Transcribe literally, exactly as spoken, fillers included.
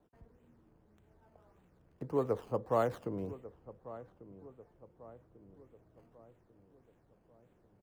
It was a surprise to me.